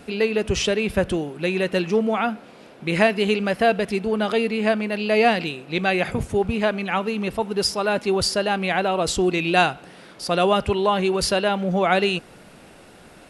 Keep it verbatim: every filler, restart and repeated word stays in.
الليلة الشريفة ليلة الجمعة بهذه المثابة دون غيرها من الليالي لما يحف بها من عظيم فضل الصلاة والسلام على رسول الله صلوات الله وسلامه عليه.